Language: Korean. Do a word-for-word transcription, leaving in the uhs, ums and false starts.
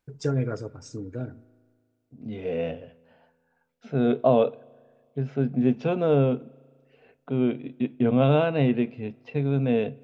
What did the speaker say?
극장에 가서 봤습니다. 예. 그래서 어 그래서 이제 저는 그 여- 영화관에 이렇게 최근에